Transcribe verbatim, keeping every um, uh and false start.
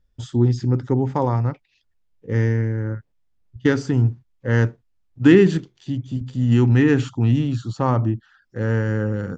sua em cima do que eu vou falar, né? Que assim, é, desde que, que, que eu mexo com isso, sabe?